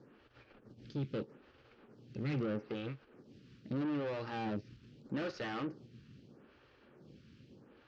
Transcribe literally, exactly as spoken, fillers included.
keep it the regular theme, and then we will have no sound,